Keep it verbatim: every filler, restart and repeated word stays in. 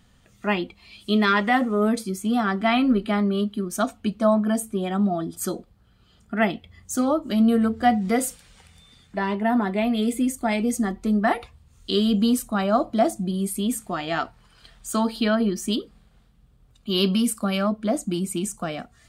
Right. In other words, you see, again we can make use of Pythagoras theorem also. Right. So when you look at this diagram, again A C square is nothing but A B square plus B C square. So here you see A B square plus B C square.